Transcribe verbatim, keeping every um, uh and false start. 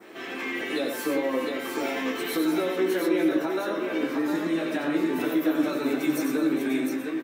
Yes, so yes, so, so this is the official family and the Thunder. Basically, a Chinese is the two thousand eighteen season, which means